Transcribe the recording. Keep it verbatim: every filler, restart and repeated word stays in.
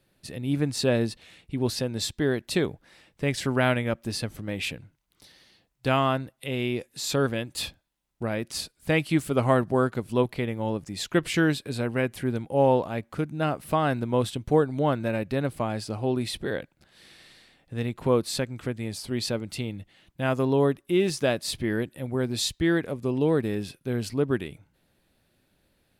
and even says he will send the Spirit too. Thanks for rounding up this information. Don, a servant, writes, thank you for the hard work of locating all of these scriptures. As I read through them all, I could not find the most important one that identifies the Holy Spirit. And then he quotes Second Corinthians three seventeen. Now the Lord is that Spirit, and where the Spirit of the Lord is, there is liberty.